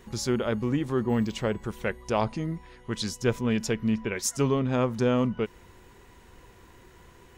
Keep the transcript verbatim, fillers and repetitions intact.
episode, I believe we're going to try to perfect docking, which is definitely a technique that I still don't have down, but